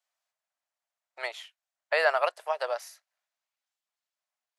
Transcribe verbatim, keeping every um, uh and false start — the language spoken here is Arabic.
ماشي. ايه ده، انا غلطت في واحدة بس.